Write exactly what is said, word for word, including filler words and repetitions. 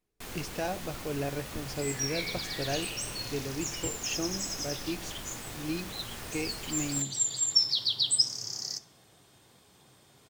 Está bajo la responsabilidad pastoral del obispo Jean-Baptiste Li Ke Meng.